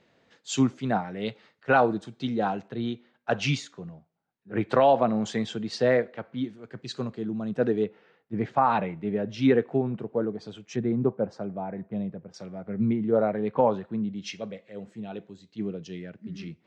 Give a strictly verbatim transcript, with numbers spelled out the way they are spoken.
sul finale Claudio e tutti gli altri agiscono, ritrovano un senso di sé, capi- capiscono che l'umanità deve, deve fare, deve agire contro quello che sta succedendo per salvare il pianeta, per salvare, per migliorare le cose. Quindi dici, vabbè, è un finale positivo da J R P G. Mm-hmm.